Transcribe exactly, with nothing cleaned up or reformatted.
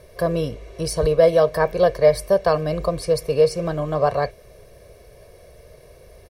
camí, i se li veia el cap i la cresta talment com si estiguéssim en una barraca.